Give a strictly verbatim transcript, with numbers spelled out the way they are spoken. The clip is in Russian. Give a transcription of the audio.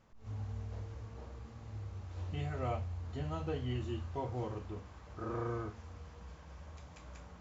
игра где надо ездить по городу. Р